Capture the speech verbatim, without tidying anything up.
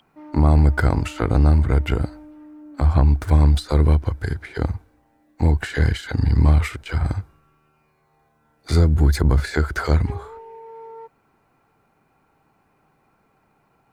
मामकं शरणं व्रज अहं त्वां सर्वपापेभ्यो мокшайшими ма шучаха. Забудь обо всех дхармах.